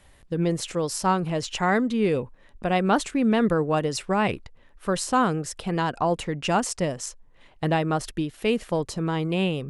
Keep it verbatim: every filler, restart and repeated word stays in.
The minstrel's song has charmed you, but I must remember what is right, for songs cannot alter justice, and I must be faithful to my name.